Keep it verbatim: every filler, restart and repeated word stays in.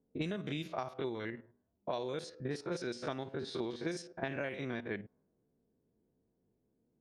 In a brief afterword, Powers discusses some of his sources and writing method.